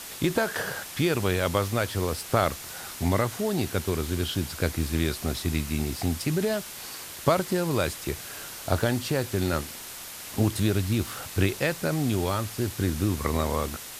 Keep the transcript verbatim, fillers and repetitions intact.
Итак, первая обозначила старт в марафоне, который завершится, как известно, в середине сентября, партия власти, окончательно утвердив при этом нюансы предвыборного